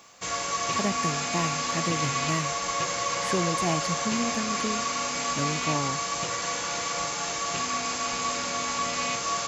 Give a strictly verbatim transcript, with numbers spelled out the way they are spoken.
他的等待，他的忍耐，使我们在这婚姻当中能够